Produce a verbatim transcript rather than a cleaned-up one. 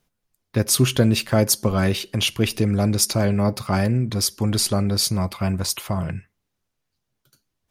Der Zuständigkeitsbereich entspricht dem Landesteil Nordrhein des Bundeslandes Nordrhein-Westfalen.